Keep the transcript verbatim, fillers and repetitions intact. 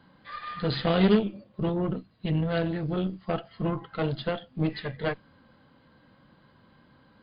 The soil proved invaluable for fruit culture, which attracted